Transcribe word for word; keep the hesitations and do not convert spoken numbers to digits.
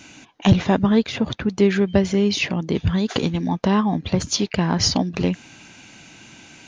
Elle fabrique surtout des jeux basés sur des briques élémentaires en plastique à assembler.